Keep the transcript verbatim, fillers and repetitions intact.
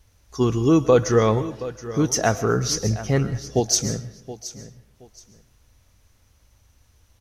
include Lou Boudreau, Boots Evers, and Ken Holtzman.